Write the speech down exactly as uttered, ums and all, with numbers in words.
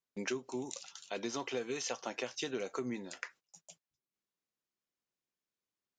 Njoukou a désenclavé certains quartiers de la commune.